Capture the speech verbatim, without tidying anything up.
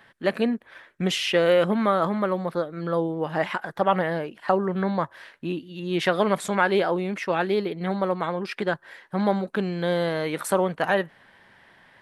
لكن مش هم هم لو مت... لو هيح... طبعا هيحاولوا ان هم ي... يشغلوا نفسهم عليه او يمشوا عليه، لان هم لو ما عملوش كده هم ممكن آه، يخسروا. انت عارف